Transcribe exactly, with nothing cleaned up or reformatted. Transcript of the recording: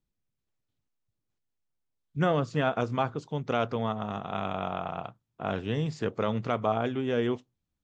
Não, assim, a- as marcas contratam a, a- a agência para um trabalho e aí eu